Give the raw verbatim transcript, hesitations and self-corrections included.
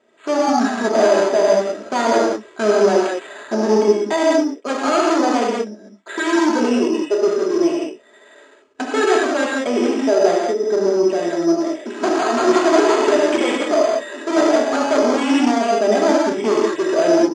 for long for the follow or like I'm gonna do and like honestly like I truly believe that this will be made. Of course that's the first eight weeks so that this is gonna move starting on Monday. But like I felt really nice, I never have to shoot, just um